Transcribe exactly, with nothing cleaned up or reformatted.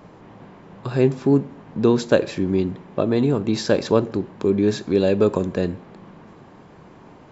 A handful those types remain but many of these sites want to produce reliable content